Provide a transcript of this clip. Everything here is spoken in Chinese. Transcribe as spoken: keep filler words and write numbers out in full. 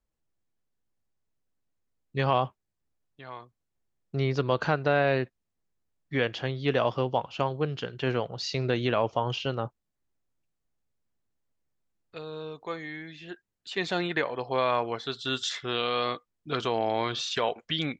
你好，你好。你怎么看待远程医疗和网上问诊这种新的医疗方式呢？呃，关于线线上医疗的话，我是支持那种小病